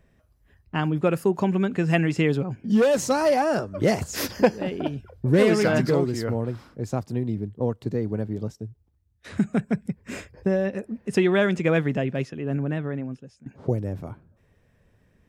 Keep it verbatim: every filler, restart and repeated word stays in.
And we've got a full complement because Henry's here as well. Yes, I am. Yes. Hey. Raring to go this morning, this afternoon even, or today, whenever you're listening. the, so you're raring to go every day, basically, then, whenever anyone's listening. Whenever.